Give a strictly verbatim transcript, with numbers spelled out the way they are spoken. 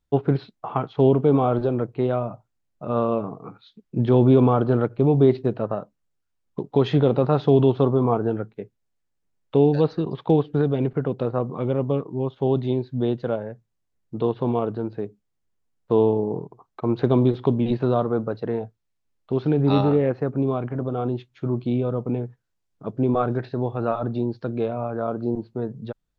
वो फिर सौ रुपये मार्जिन रख के या अ, जो भी वो मार्जिन रख के वो बेच देता था। को- कोशिश करता था सौ दो सौ रुपये मार्जिन रख के। तो बस उसको उसमें से बेनिफिट होता था। अब अगर अब वो सौ जीन्स बेच रहा है दो सौ मार्जिन से, तो कम से कम भी उसको बीस हजार रुपये बच रहे हैं। तो उसने धीरे धीरे हाँ ऐसे अपनी मार्केट बनानी शुरू की, और अपने अपनी मार्केट से वो हजार जीन्स तक गया, हजार जीन्स में